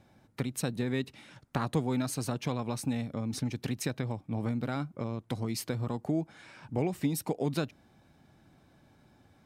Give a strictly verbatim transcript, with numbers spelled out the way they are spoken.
tridsaťdeväť. Táto vojna sa začala vlastne, myslím, že tridsiateho novembra toho istého roku. Bolo Fínsko odzač...